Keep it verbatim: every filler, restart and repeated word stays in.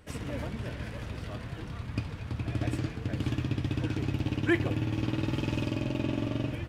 Okay, break up.